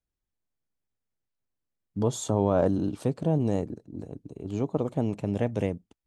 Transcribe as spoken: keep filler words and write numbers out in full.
بص، هو الفكرة ان ال- ال- الجوكر ده كان كان راب راب.